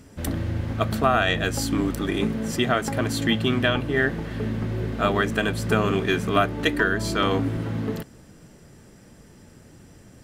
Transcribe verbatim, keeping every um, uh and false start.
apply as smoothly. See how it's kind of streaking down here? Uh, whereas Deneb Stone is a lot thicker, so